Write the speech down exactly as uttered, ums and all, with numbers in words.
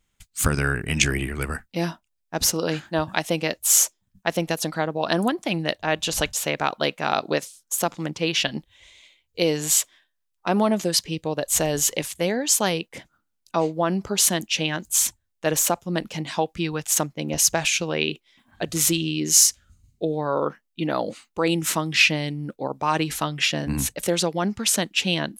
further injury to your liver. Yeah, absolutely. No, I think it's, I think that's incredible. And one thing that I'd just like to say about like uh, with supplementation is I'm one of those people that says if there's like a one percent chance that a supplement can help you with something, especially a disease or, you know, brain function or body functions, mm. if there's a one percent chance